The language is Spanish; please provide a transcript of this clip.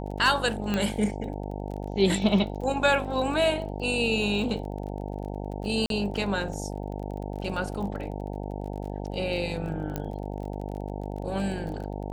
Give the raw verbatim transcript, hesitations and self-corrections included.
Ah, un perfume. Sí. Un perfume y... ¿Y qué más? ¿Qué más compré? Eh, un...